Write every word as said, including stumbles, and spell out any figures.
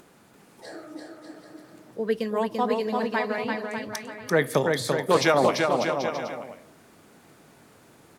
Well, we can roll call beginning with my right. Greg Phillips. Greg Phillips. No, gentlemen. No, gentlemen. Gentlemen.